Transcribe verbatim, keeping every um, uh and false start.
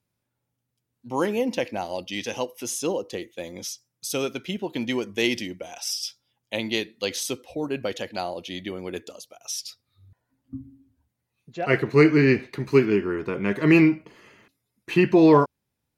bring in technology to help facilitate things so that the people can do what they do best and get like supported by technology doing what it does best. Jeff? I completely, completely agree with that, Nick. I mean, people are